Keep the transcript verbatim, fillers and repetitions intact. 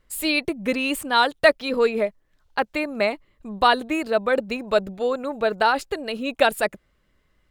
Seat grease ਨਾਲ ਢੱਕੀ ਹੋਈ ਹੈ ਅਤੇ ਮੈਂ ਬਲਦੀ ਰਬੜ ਦੀ ਬਦਬੂ ਨੂੰ ਬਰਦਾਸ਼ਤ ਨਹੀਂ ਕਰ ਸਕਦਾ।